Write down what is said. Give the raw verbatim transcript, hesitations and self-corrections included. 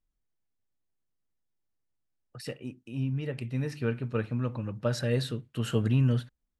O sea, y, y mira que tienes que ver que, por ejemplo, cuando pasa eso, tus sobrinos